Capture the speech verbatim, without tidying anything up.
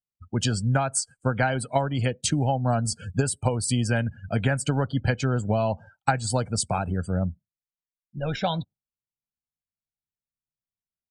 which is nuts for a guy who's already hit two home runs this postseason against a rookie pitcher as well. I just like the spot here for him. No Sean